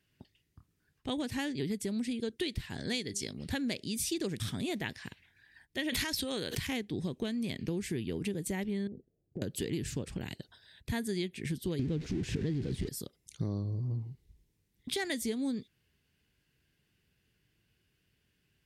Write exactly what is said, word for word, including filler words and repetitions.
包括他有些节目是一个对谈类的节目，他每一期都是行业大咖，但是他所有的态度和观点都是由这个嘉宾的嘴里说出来的，他自己只是做一个主持的一个角色。哦，这样的节目